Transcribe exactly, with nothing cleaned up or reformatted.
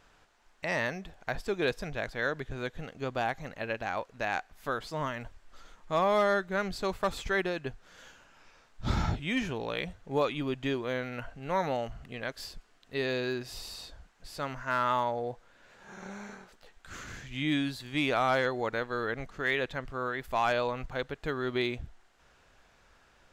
And I still get a syntax error because I couldn't go back and edit out that first line. Arg, I'm so frustrated. Usually, what you would do in normal Unix is somehow use V I or whatever and create a temporary file and pipe it to Ruby.